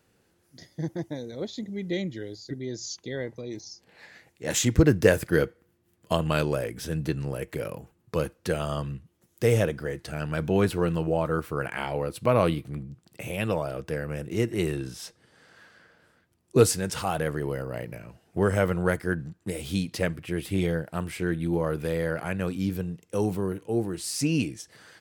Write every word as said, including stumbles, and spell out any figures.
The ocean can be dangerous. It can be a scary place. Yeah, she put a death grip on my legs and didn't let go. But um, they had a great time. My boys were in the water for an hour. It's about all you can handle out there, man. It is. Listen, it's hot everywhere right now. We're having record heat temperatures here. I'm sure you are there. I know even over overseas,